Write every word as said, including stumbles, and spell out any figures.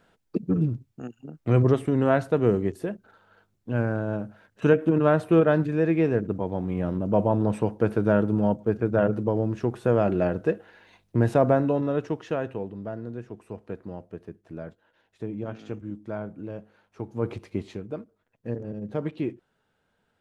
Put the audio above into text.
Hı hı. Ve burası üniversite bölgesi. Ee, Sürekli üniversite öğrencileri gelirdi babamın yanına. Babamla sohbet ederdi, muhabbet ederdi. Babamı çok severlerdi. Mesela ben de onlara çok şahit oldum. Benle de çok sohbet muhabbet ettiler. İşte Hı yaşça büyüklerle çok vakit geçirdim. Ee, tabii ki